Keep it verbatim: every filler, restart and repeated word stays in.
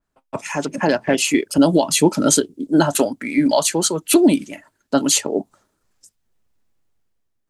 拍着拍来拍去，可能网球可能是那种比羽毛球是不是重一点那种球。